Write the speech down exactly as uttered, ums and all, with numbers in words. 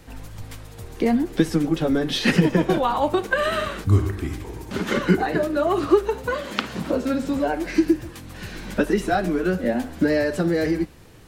Gerne. Bist du ein guter Mensch? Wow. Good people. I don't know. Was würdest du sagen? Was ich sagen würde? Ja. Naja, jetzt haben wir ja hier